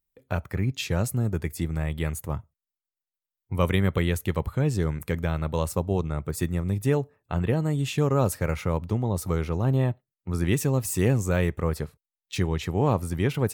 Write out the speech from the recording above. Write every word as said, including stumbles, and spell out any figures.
открыть частное детективное агентство. Во время поездки в Абхазию, когда она была свободна от повседневных дел, Андриана еще раз хорошо обдумала свое желание, взвесила все «за» и «против». Чего-чего, а взвешивать